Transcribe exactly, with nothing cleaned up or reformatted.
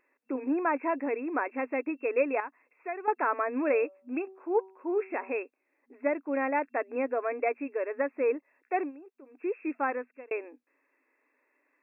तुम्ही माझ्या घरी माझ्यासाठी केलेल्या सर्व कामांमुळे मी खूप खुश आहे. जर कुणाला तज्ञ गवंड्याची गरज असेल तर मी तुमची शिफारस करेन.